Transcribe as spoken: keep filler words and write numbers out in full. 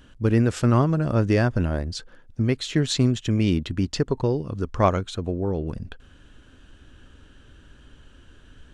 But in the phenomena of the Apennines, the mixture seems to me to be typical of the products of a whirlwind.